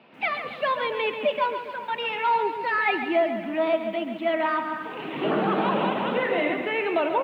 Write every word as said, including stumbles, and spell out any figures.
Stop shoving me pick on somebody your own size, you great big giraffe. Jimmy, take him, but what